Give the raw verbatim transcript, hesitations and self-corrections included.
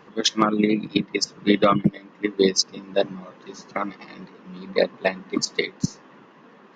Professionally, it is predominantly based in the northeastern and mid-Atlantic states.